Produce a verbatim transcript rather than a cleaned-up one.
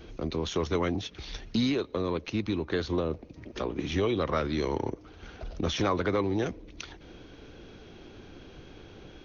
en relació als deu anys, i l'equip i el que és la televisió i la ràdio nacional de Catalunya